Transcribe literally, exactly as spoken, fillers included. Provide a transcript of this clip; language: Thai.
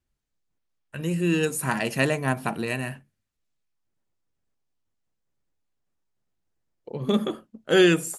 อันนี้คือสายใช้แรงงานสัตว์เลยนะเนี่ยโอ้เออ